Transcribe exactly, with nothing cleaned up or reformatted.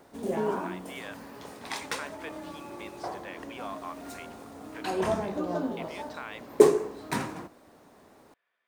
Yeah. Idea. We've had fifteen minutes today. We are on page fifteen. Give you time.